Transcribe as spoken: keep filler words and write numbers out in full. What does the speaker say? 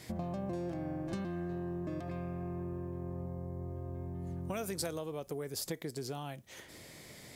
One of the things I love about the way the stick is designed